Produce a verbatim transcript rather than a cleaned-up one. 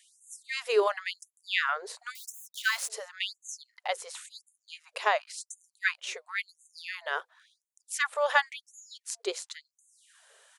Heavy ornamented gowns, not close to the mansion, as is frequently the case, to the great chagrin of the owner, several hundred yards distant.